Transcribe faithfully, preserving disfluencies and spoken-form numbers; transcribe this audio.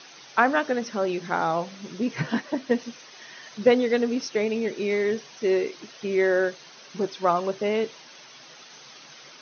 I'm not going to tell you how, because then you're going to be straining your ears to hear what's wrong with it.